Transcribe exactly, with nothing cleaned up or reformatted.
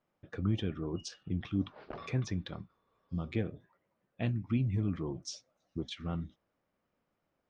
Commuter roads include Kensington, Magill and Greenhill roads, which run